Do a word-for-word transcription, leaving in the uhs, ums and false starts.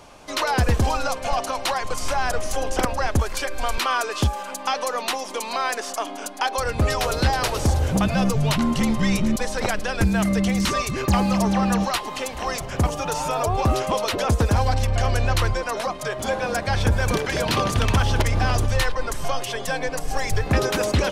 Riding, pull up, park up right beside him, full-time rapper, check my mileage. I gotta move the minus, uh, I got a new allowance. Another one, King B, they say I done enough, they can't see. I'm not a runner-up who can't breathe, I'm still the son of what? Of Augustine, how I keep coming up and then erupting. Looking like I should never be amongst them, I should be out there in the function, younger than free, the end of discussion.